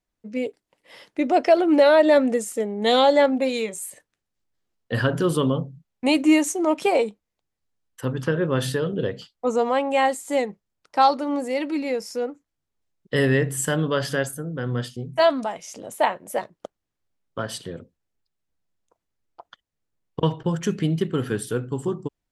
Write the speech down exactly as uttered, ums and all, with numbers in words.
Bir, bir bakalım ne alemdesin, ne alemdeyiz. E hadi o zaman. Ne diyorsun? Okey. Tabii tabii başlayalım direkt. O zaman gelsin. Kaldığımız yeri biliyorsun. Evet, sen mi başlarsın, ben başlayayım. Sen başla, sen, sen. Başlıyorum. Pohpohçu Pinti Profesör pofur